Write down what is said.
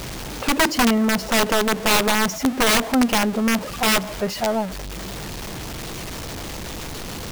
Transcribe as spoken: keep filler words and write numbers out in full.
تو که چنین مستجاب دعوا هستی دعا کن گندمت آرد بشود.